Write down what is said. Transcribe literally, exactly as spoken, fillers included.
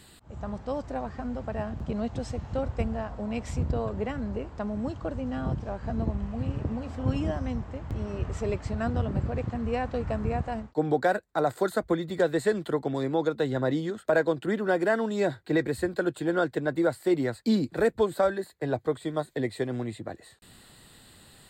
Estamos todos trabajando para que nuestro sector tenga un éxito grande. Estamos muy coordinados, trabajando muy, muy fluidamente y seleccionando a los mejores candidatos y candidatas. Convocar a las fuerzas políticas de centro como demócratas y amarillos para construir una gran unidad que le presenta a los chilenos alternativas serias y responsables en las próximas elecciones municipales.